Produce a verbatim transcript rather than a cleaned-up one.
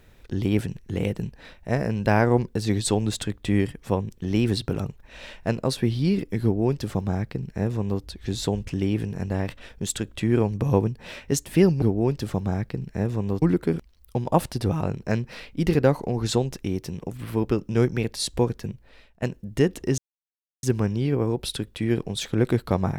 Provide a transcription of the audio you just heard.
leven leiden. En daarom is een gezonde structuur van levensbelang. En als we hier een gewoonte van maken, van dat gezond leven en daar een structuur rond bouwen, is het veel gewoonte van maken, van dat moeilijker om af te dwalen en iedere dag ongezond eten of bijvoorbeeld nooit meer te sporten. En dit is de manier waarop structuur ons gelukkig kan maken.